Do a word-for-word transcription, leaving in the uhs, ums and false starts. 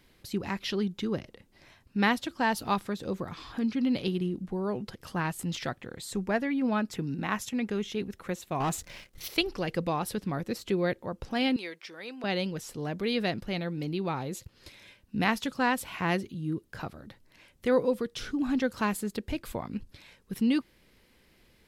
so you actually do it. Masterclass offers over one hundred eighty world-class instructors, so whether you want to master negotiate with Chris Voss, think like a boss with Martha Stewart, or plan your dream wedding with celebrity event planner Mindy Wise, Masterclass has you covered. There are over two hundred classes to pick from, with new